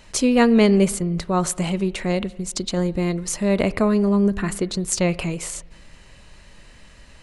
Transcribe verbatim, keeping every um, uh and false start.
Two young men listened whilst the heavy tread of Mister Jellyband was heard echoing along the passage and staircase.